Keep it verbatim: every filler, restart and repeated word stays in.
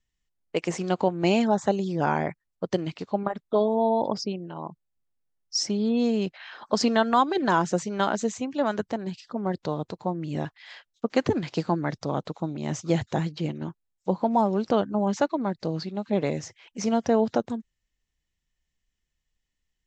de que si no comes vas a ligar, o tenés que comer todo, o si no. Sí, o si no, no amenazas, sino es simplemente tenés que comer toda tu comida. ¿Por qué tenés que comer toda tu comida si ya estás lleno? Vos como adulto no vas a comer todo si no querés. Y si no te gusta tampoco.